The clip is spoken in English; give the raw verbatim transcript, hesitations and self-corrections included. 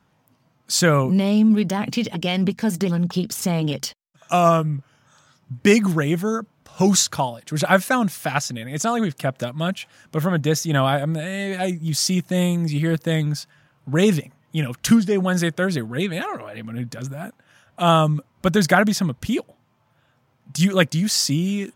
So name redacted again because Dylan keeps saying it. Um, big raver post-college, which I've found fascinating. It's not like we've kept up much, but from a dis, you know, I, I'm, I, you see things, you hear things, raving. You know, Tuesday, Wednesday, Thursday, raving. I don't know anyone who does that. Um, but there's got to be some appeal. Do you like? Do you see